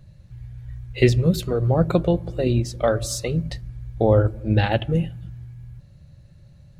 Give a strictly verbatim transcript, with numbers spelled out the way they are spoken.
His most remarkable plays are Saint or Madman?